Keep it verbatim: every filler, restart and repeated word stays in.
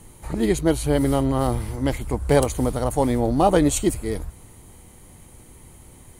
Λίγες μέρες έμειναν μέχρι το πέρας των μεταγραφών. Η ομάδα ενισχύθηκε.